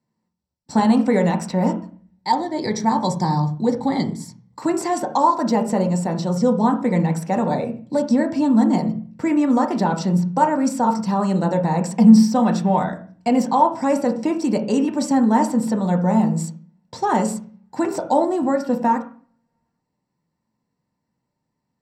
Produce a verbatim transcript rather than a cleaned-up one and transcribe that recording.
Planning for your next trip? Elevate your travel style with Quince. Quince has all the jet-setting essentials you'll want for your next getaway, like European linen, premium luggage options, buttery soft Italian leather bags, and so much more. And is all priced at fifty to eighty percent less than similar brands. Plus, Quince only works with fact-